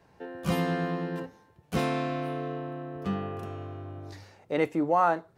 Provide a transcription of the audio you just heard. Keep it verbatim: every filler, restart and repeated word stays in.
And if you want,